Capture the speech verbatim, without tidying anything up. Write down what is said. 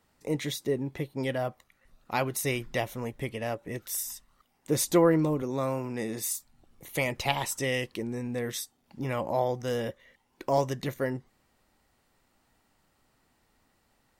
interested in picking it up, I would say definitely pick it up. It's the story mode alone is fantastic, and then there's, you know, all the all the different